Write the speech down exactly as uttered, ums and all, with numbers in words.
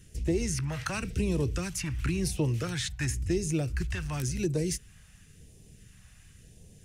testezi măcar prin rotație, prin sondaj, testezi la câteva zile, dar este